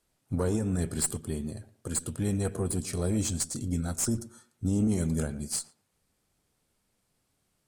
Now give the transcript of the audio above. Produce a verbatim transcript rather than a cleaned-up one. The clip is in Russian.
Военные преступления, преступления против человечности и геноцид не имеют границ.